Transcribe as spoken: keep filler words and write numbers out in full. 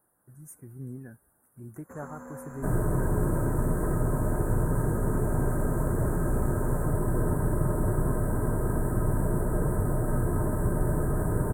De disques vinyles, il déclara posséder